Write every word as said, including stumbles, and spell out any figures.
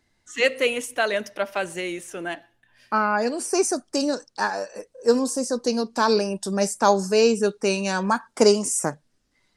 Você tem esse talento para fazer isso, né? Ah, eu não sei se eu tenho, ah, eu não sei se eu tenho talento, mas talvez eu tenha uma crença